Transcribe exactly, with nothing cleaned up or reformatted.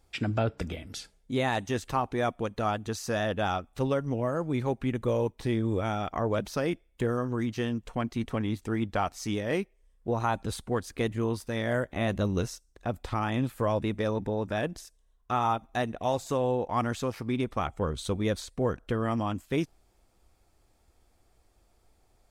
about the games. Yeah, just topping up what Don just said. Uh, to learn more, we hope you to go to uh, our website, Durham Region twenty twenty-three dot c a. We'll have the sports schedules there and a list of times for all the available events. Uh, and also on our social media platforms. So we have Sport Durham on Facebook.